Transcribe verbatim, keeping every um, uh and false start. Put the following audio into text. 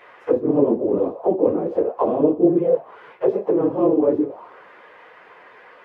Tässä mä haluan kuunnella kokonaisen albumia. Ja sitten mä haluaisin